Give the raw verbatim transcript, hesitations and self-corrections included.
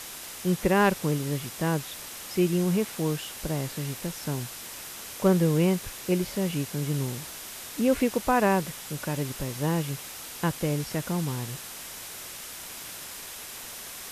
Entrar com eles agitados seria um reforço para essa agitação. Quando eu entro, eles se agitam de novo. E eu fico parada, com cara de paisagem, até eles se acalmarem.